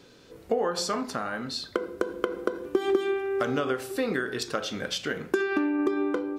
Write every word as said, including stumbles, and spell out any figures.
Or sometimes another finger is touching that string.